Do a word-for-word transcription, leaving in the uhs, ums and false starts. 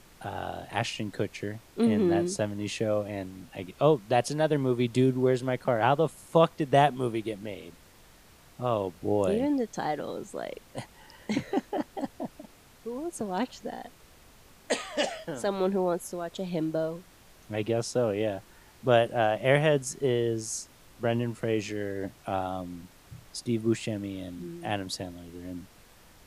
uh, Ashton Kutcher mm-hmm. in that seventies show. And I, oh, that's another movie, Dude, Where's My Car? How the fuck did that movie get made? Oh, boy. Even the title is like... Who wants to watch that? Someone who wants to watch a himbo. I guess so, yeah. But uh, Airheads is Brendan Fraser, um, Steve Buscemi, and mm. Adam Sandler. They're in